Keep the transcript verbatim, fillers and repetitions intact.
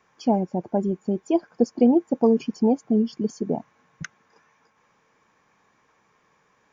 отличается от позиции тех, кто стремится получить место лишь для себя.